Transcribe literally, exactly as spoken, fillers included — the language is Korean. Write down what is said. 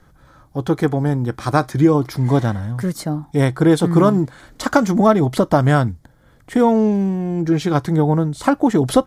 어떻게 보면 이제 받아들여 준 거잖아요. 그렇죠. 예, 그래서 음. 그런 착한 주무관이 없었다면 최용준 씨 같은 경우는 살 곳이 없었